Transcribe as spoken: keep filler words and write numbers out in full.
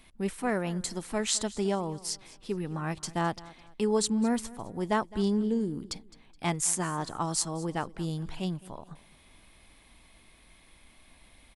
Referring to the first of the odes, he remarked that it was mirthful without being lewd, and sad also without being painful.